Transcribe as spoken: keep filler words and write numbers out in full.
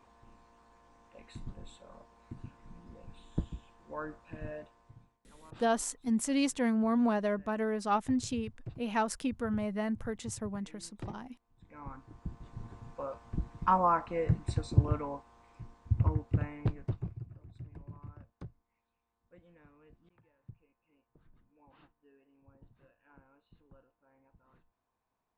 Exodus off. Yes. WordPad. Thus, in cities during warm weather, butter is often cheap. A housekeeper may then purchase her winter supply. It's gone. But I like it. It's just a little old thing. It helps me a lot. But you know, it, you guys can't, can't, won't have to do it anyways. But I don't know, it's just a little thing I thought.